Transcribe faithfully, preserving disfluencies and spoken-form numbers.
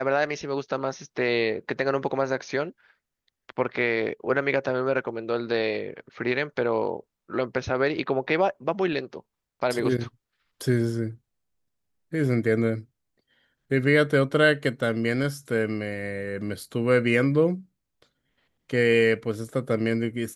La verdad a mí sí me gusta más este, que tengan un poco más de acción, porque una amiga también me recomendó el de Frieren, pero lo empecé a ver y como que va, va muy lento, para mi Sí, gusto. sí, sí, sí, sí, se entiende. Y fíjate, otra que también este me, me estuve viendo, que pues esta también de que